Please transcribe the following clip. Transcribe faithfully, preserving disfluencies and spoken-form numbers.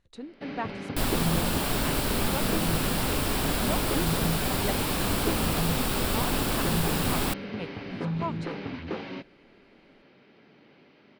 and back to school. Could make this party.